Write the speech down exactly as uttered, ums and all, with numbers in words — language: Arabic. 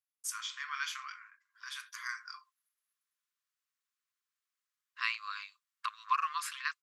بس عشان هي ملهاش ملهاش اتحاد أوي. ايوه ايوه. طب وبره مصر لا؟